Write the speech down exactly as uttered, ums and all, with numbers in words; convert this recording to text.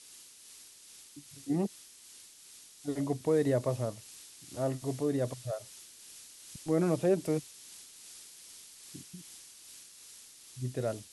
Mm, Algo podría pasar. Algo podría pasar. Bueno, no sé, entonces, literal.